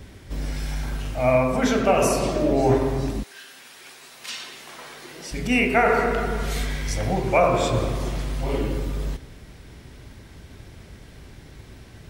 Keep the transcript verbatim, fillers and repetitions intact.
Выше таз у Сергея как? Зовут барышню.